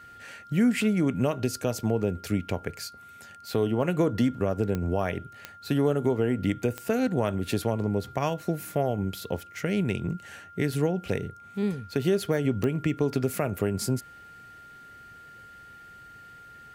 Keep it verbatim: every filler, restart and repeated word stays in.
Usually you would not discuss more than three topics. So you want to go deep rather than wide. So you want to go very deep. The third one, which is one of the most powerful forms of training, is role play. Mm. So here's where you bring people to the front. For instance,